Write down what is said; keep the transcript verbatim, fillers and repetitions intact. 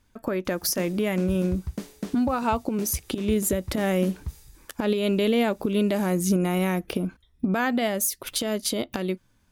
Kwa itakusaidia nini? Mbwa hakumsikiliza tai. Aliendelea kulinda hazina yake. Baada ya siku chache